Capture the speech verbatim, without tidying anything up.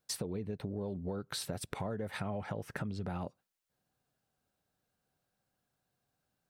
It's the way that the world works. That's part of how health comes about.